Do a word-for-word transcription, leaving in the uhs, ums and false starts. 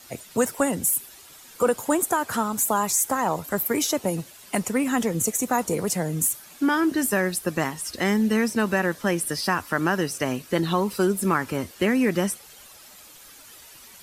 with Quince. Go to quince.com slash style for free shipping and three sixty-five day returns. Mom deserves the best, and there's no better place to shop for Mother's Day than Whole Foods Market. They're your destination.